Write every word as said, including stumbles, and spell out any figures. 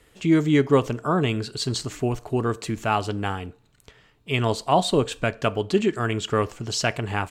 year-over-year growth in earnings since the fourth quarter of two thousand nine. Analysts also expect double-digit earnings growth for the second half